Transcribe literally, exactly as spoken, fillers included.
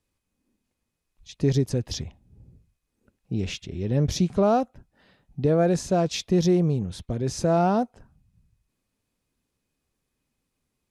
čtyřicet tři. Ještě jeden příklad. devadesát čtyři minus padesát.